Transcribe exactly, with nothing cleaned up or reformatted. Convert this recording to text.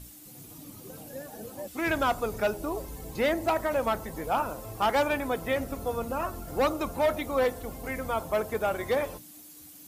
Freedom app ಅಲ್ಲಿ ಕಲ್ತು ಜೇನ್ ಸಾಕಣೆ ಮಾಡ್ತಿದ್ದೀರಾ? ಹಾಗಾದ್ರೆ ನಿಮ್ಮ ಜೇನ್ ತುಪ್ಪವನ್ನ ಒಂದು ಕೋಟಿಗೂ ಹೆಚ್ಚು ಫ್ರೀಡಮ್ ಆಪ್ ಬಳಕೆದಾರರಿಗೆ